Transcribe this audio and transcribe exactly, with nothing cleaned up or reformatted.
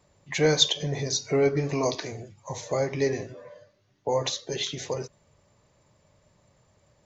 Dressed in his Arabian clothing of white linen, bought specially for his